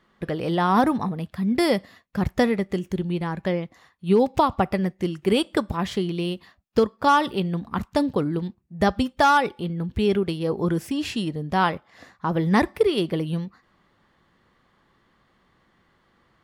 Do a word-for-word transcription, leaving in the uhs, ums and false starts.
எல்லாரும் அவனை கண்டு கர்த்தரிடத்தில் திரும்பினார்கள். யோப்பா பட்டணத்தில் கிரேக்கு பாஷையிலே தொற்கால் என்னும் அர்த்தம் கொள்ளும் தபித்தாள் என்னும் பேருடைய ஒரு சீஷி இருந்தாள். அவள் நற்கிரியைகளையும்